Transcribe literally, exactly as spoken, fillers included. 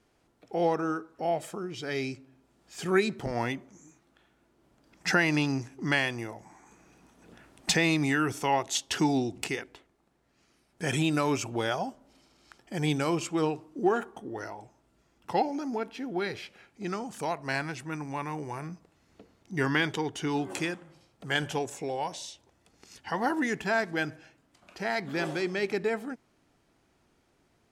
order offers a three-point training manual, Tame Your Thoughts Toolkit, that he knows well and he knows will work well. Call them what you wish. You know, Thought Management one oh one, your mental toolkit, mental floss. However you tag them, tag them, they make a difference.